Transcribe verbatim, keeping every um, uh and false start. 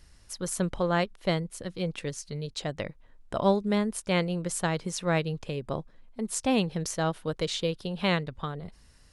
with some polite fence of interest in each other, the old man standing beside his writing-table and staying himself with a shaking hand upon it.